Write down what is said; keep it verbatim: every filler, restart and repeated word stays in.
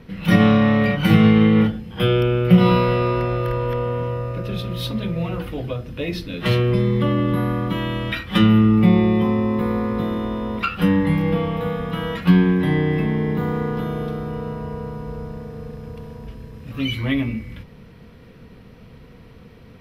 But there's something wonderful about the bass notes. The thing's ringing.